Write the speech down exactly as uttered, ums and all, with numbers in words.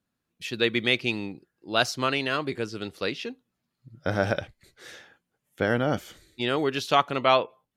should they be making less money now because of inflation? Uh, fair enough. You know, we're just talking about